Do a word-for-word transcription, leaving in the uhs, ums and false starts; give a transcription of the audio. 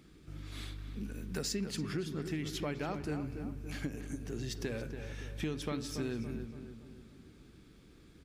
Das sind zum Schluss natürlich zwei Daten. Das ist der vierundzwanzigste